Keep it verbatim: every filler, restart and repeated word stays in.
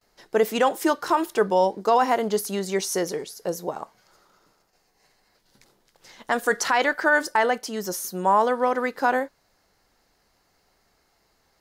But if you don't feel comfortable, go ahead and just use your scissors as well. And for tighter curves, I like to use a smaller rotary cutter.